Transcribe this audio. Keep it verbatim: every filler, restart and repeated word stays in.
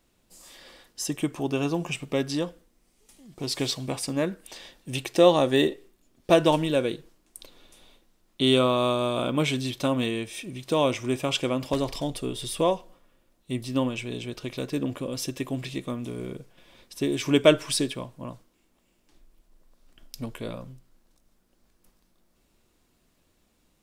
c'est que pour des raisons que je peux pas dire, parce qu'elles sont personnelles, Victor avait pas dormi la veille. Et euh, moi je lui ai dit, putain, mais Victor, je voulais faire jusqu'à vingt-trois heures trente euh, ce soir. Et il me dit, non, mais je vais, je vais être éclaté. Donc euh, c'était compliqué quand même de... C'était, je voulais pas le pousser, tu vois, voilà. Donc... Euh...